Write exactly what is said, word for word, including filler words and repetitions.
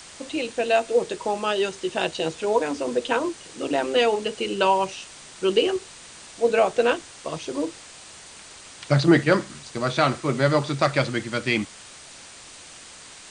får tillfälle att återkomma just i färdtjänstfrågan som bekant. Då lämnar jag ordet till Lars Brodén, Moderaterna. Varsågod. Tack så mycket. Det ska vara kärnfullt. Men jag vill också tacka så mycket för att Tim